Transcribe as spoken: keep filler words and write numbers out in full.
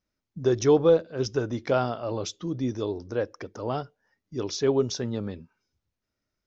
De jove es dedicà a l'estudi del dret català i al seu ensenyament.